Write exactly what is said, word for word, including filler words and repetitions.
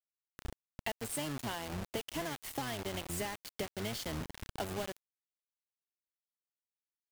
At the same time, they cannot find an exact definition of what